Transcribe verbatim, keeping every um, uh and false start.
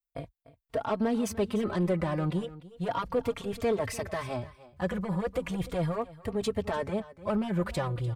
तो अब मैं ये स्पेकुलम अंदर डालूंगी। ये आपको तकलीफ दे लग सकता है, अगर बहुत तकलीफ दे हो तो मुझे बता दें और मैं रुक जाऊंगी।